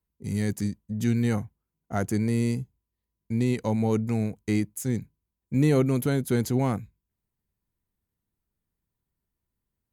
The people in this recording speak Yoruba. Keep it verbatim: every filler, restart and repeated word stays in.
ìyẹn ti junior àti ní ní ọmọ ọdún eighteen ní ọdún twenty twenty-one.